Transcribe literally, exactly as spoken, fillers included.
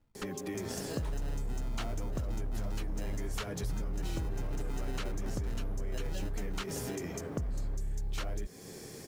If this, I don't come to talk to niggas, I just come to show all that like honest in a way that you can miss it. Try to